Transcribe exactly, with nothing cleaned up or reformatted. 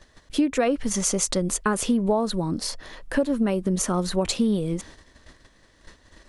Hugh Draper's assistants, as he was once, could have made themselves what he is.